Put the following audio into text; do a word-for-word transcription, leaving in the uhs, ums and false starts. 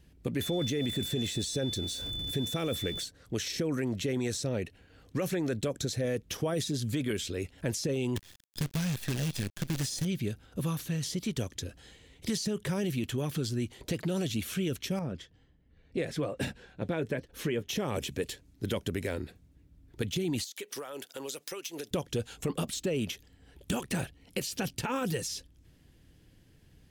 But before Jamie could finish his sentence, Finfaloflix was shouldering Jamie aside, ruffling the doctor's hair twice as vigorously and saying, "The biofilter could be the saviour of our fair city, Doctor. It is so kind of you to offer us the technology free of charge." "Yes, well, about that free of charge bit," the doctor began. But Jamie skipped round and was approaching the doctor from upstage. "Doctor, it's the TARDIS!"